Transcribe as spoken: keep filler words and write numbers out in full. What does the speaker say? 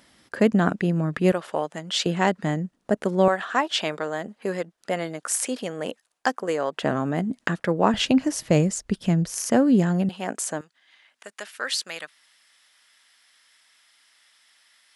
could not be more beautiful than she had been, but the Lord High Chamberlain, who had been an exceedingly ugly old gentleman, after washing his face, became so young and handsome that the first maid of